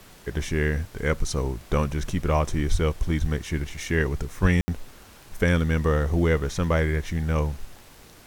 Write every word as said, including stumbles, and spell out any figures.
to share the episode. Don't just keep it all to yourself. Please make sure that you share it with a friend, family member, or whoever, somebody that you know